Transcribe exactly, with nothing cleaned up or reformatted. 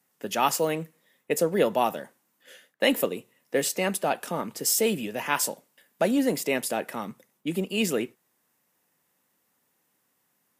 The jostling? It's a real bother. Thankfully, there's Stamps dot com to save you the hassle. By using Stamps dot com, you can easily